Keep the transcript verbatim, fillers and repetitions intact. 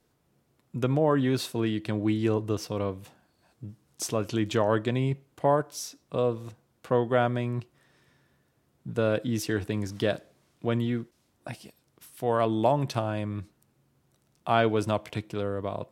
the more usefully you can wield the sort of slightly jargony parts of programming, the easier things get. When you, like, for a long time, I was not particular about